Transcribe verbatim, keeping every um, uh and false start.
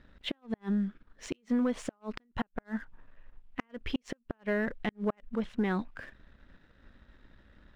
Shell them, season with salt and pepper, add a piece of butter and wet with milk.